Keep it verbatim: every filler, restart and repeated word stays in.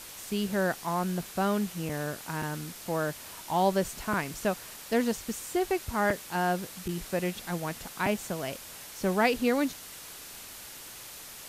see her on the phone here um, for all this time. So there's a specific part of the footage I want to isolate. So right here, when